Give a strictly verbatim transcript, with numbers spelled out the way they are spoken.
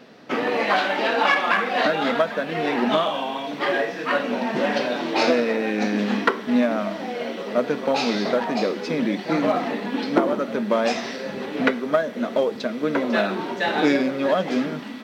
Nani bata nini nguma eh nya ate pomuli tate jau ching di ki na wa tate bai nguma na o changu ni ma e nyu agin